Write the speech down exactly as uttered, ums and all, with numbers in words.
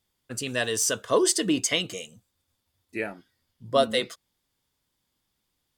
a team that is supposed to be tanking. Yeah. But mm-hmm. they